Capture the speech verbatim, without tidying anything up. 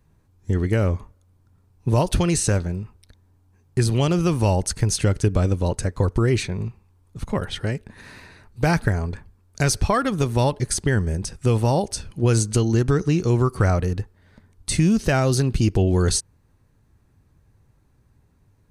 Here we go. Vault twenty-seven is one of the vaults constructed by the Vault-Tec Corporation. Of course, right? Background. As part of the Vault experiment, the vault was deliberately overcrowded. two thousand people were